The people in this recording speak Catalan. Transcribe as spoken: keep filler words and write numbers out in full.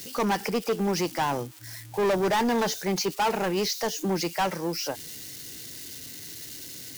com a crític musical, col·laborant en les principals revistes musicals russes.